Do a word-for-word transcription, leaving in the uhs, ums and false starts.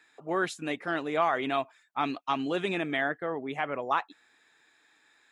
worse than they currently are. You know, I'm I'm living in America where we have it a lot